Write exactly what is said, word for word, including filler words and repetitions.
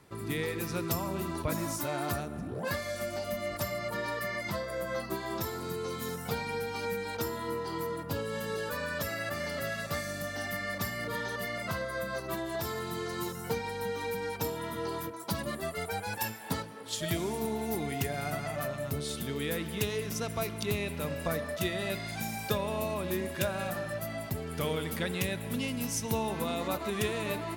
где резаной палисад. Шлю я, шлю я ей за пакетом пакет, только, только нет мне ни слова в ответ.